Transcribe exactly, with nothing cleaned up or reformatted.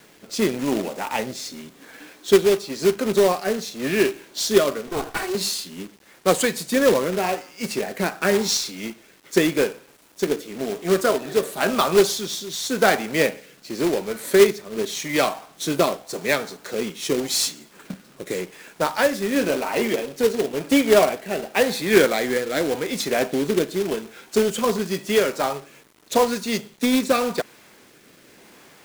进入我的安息。所以说，其实更重要，安息日是要能够安息。那所以今天我跟大家一起来看安息这一个这个题目，因为在我们这繁忙的世世世代里面，其实我们非常的需要知道怎么样子可以休息。OK， 那安息日的来源，这是我们第一个要来看的安息日的来源。来，我们一起来读这个经文，这是创世纪第二章。创世纪第一章讲